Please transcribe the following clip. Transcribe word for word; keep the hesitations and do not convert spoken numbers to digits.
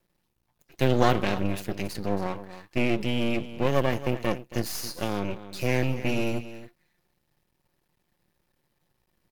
there's a lot of avenues for things to go wrong. The the way that I think that this um, can be